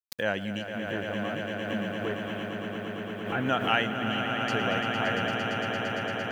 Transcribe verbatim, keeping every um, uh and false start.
Yeah, you need me here. I'm not. I need to like.